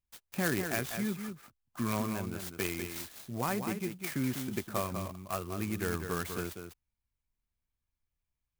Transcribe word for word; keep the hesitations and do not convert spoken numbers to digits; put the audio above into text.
Harry, as you've grown in the space, why did you choose to become a leader versus